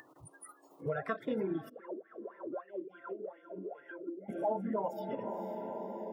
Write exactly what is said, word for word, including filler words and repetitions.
Pour la quatrième émission, ambulancière.